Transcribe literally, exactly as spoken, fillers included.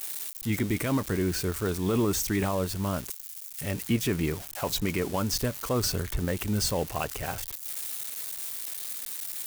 You can become a producer for as little as three dollars a month, and each of you helps me get one step closer to making the Soul Podcast.